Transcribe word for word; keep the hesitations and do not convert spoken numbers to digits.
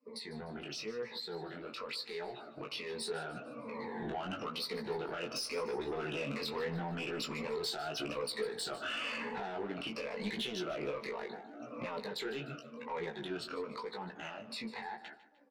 two millimeters here. So we're going to go to our scale, which is uh, one. We're just going to build it right at the scale that we loaded in because we're in millimeters. We know the size. We know it's good. So uh, we're going to keep that at. You can change the value though if you like. Now that that's ready, all you have to do is go and click on Add to Pack.